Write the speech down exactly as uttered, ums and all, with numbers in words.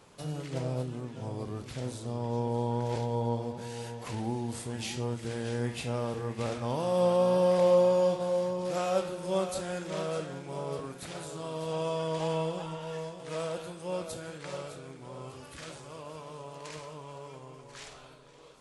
المرتضی کوفه شده کربلا قد قتل المرتضی قد قتل